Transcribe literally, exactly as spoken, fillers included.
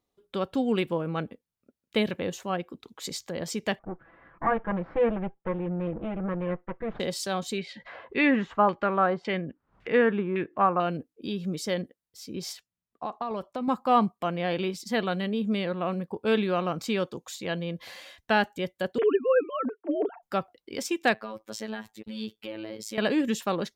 tuo tuulivoiman terveysvaikutuksista ja sitä, kun aikani selvittelin, niin ilmeni, että kyseessä on siis yhdysvaltalaisen öljyalan ihmisen siis aloittama kampanja, eli sellainen ihminen, jolla on niin kuin öljyalan sijoituksia, niin päätti, että tuulivoima on uhka. Ja sitä kautta se lähti liikkeelle. Siellä Yhdysvalloissa